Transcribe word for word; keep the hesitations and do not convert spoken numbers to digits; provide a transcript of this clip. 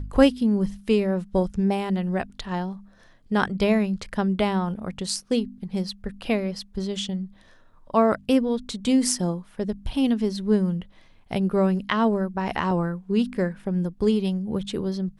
quaking with fear of both man and reptile, not daring to come down or to sleep in his precarious position, or able to do so for the pain of his wound, and growing hour by hour weaker from the bleeding which it was